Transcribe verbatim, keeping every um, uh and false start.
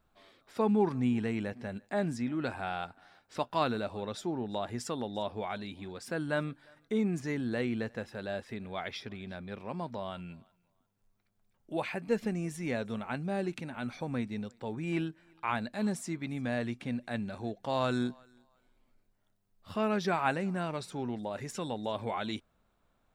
فمرني ليلة أنزل لها. فقال له رسول الله صلى الله عليه وسلم: انزل ليلة ثلاث وعشرين من رمضان. وحدثني زياد عن مالك عن حميد الطويل عن أنس بن مالك أنه قال: خرج علينا رسول الله صلى الله عليه